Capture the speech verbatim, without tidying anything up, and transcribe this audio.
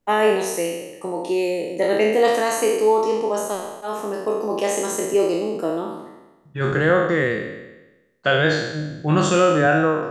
Ay, no sé, como que de repente la frase todo tiempo pasado fue mejor, como que hace más sentido que nunca, ¿no? Yo creo que tal vez uno suele olvidarlo